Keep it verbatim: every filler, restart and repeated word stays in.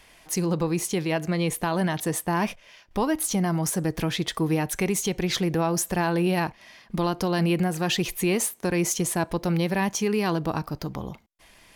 lebo vy ste viac menej stále na cestách. Povedzte nám o sebe trošičku viac. Kedy ste prišli do Austrálie a bola to len jedna z vašich ciest, ktorej ste sa potom nevrátili, alebo ako to bolo?